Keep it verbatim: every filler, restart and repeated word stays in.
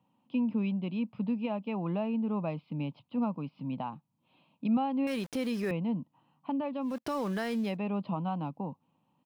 낀 교인들이 부득이하게 온라인으로 말씀에 집중하고 있습니다. 임마누엘 이태리 교회는 한 달 전부터 온라인 예배로 전환하고